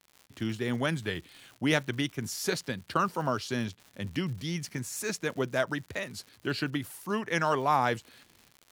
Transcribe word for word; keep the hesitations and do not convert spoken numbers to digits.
Tuesday, and Wednesday. We have to be consistent, turn from our sins, and do deeds consistent with that repentance. There should be fruit in our lives